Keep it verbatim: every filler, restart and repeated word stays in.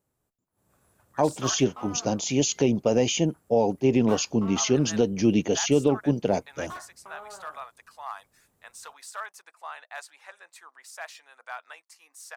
Altres circumstàncies que impedeixen o alterin les condicions d'adjudicació del contracte.